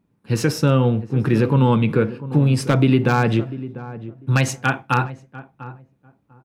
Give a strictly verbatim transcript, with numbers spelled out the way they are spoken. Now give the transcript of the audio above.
recessão, com crise econômica, com instabilidade. Mas a, a,